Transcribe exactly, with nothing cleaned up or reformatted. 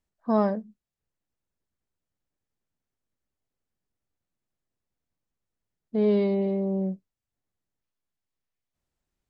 はい。えー、